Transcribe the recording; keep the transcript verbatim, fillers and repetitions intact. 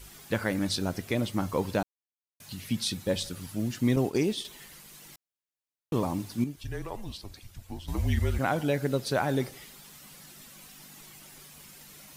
Daar ga je mensen laten kennismaken over dat die fiets het beste vervoersmiddel is. In Nederland moet je een hele andere strategie toepassen. Dan moet je mensen gaan uitleggen dat ze eigenlijk